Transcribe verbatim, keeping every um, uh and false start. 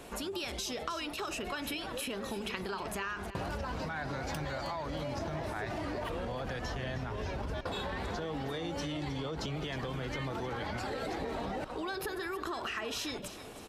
景点是奥运跳水冠军全红婵的老家。麦河村的奥运村牌，我的天哪！这五 A 级旅游景点都没这么多人了。无论村子入口还是